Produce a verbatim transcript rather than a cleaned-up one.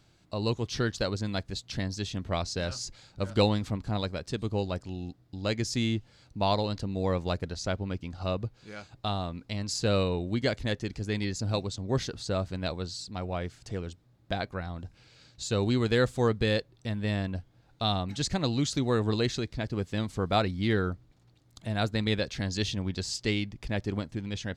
a local church that was in like this transition process yeah. of yeah. going from kind of like that typical like l- legacy model into more of like a disciple making hub. Yeah. Um, and so we got connected because they needed some help with some worship stuff, and that was my wife Taylor's background. So we were there for a bit, and then um, just kind of loosely were relationally connected with them for about a year. And as they made that transition, we just stayed connected, went through the missionary